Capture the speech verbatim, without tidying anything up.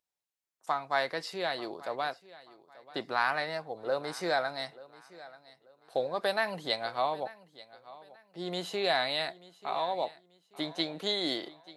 ฟังไปก็เชื่ออยู่แต่ว่าสิบล้านอะไรเนี่ยผมเริ่มไม่เชื่อแล้วไงผมก็ไปนั่งเถียงกับเขาบอกพี่ไม่เชื่ออย่างเงี้ยเขาก็บอกจริงๆพี่